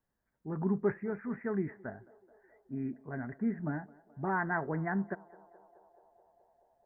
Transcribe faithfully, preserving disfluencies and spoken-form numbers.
L'agrupació socialista i l'anarquisme va anar guanyant terreny.